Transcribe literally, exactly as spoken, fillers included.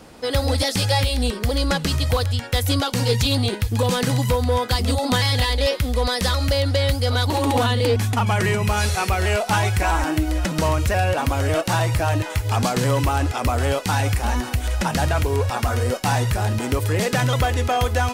Weno muja shikarini, muni mapiti koti, tasimba kunge jini. Ngoma ndugu pomoka, juma ya nane. Ngoma za mbembe, nge makuru wane. I'm a real man, I'm a real icon. Montel, I'm a real icon. I'm a real man, I'm a real icon. Another boo, I'm a real icon. Me no afraid that nobody bow down.